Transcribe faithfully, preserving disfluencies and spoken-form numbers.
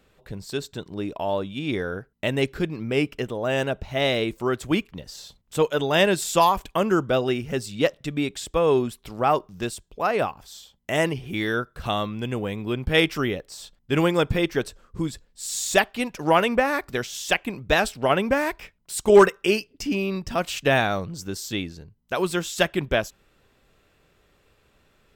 consistently all year, and they couldn't make Atlanta pay for its weakness. So Atlanta's soft underbelly has yet to be exposed throughout this playoffs. And here come the New England Patriots. The New England Patriots, whose second running back, their second best running back, scored eighteen touchdowns this season. That was their second best.